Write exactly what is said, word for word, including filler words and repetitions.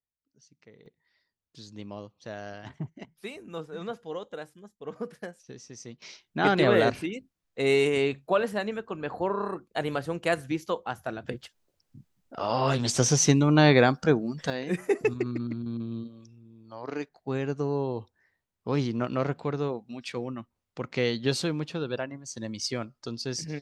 Así que, pues ni modo, o sea... Sí, no, unas por otras, unas por otras. Sí, sí, sí. No, ni hablar. Decir? Eh, ¿Cuál es el anime con mejor animación que has visto hasta la fecha? Ay, me estás haciendo una gran pregunta, ¿eh? mm, no recuerdo... Oye, no, no recuerdo mucho uno, porque yo soy mucho de ver animes en emisión, entonces uh-huh.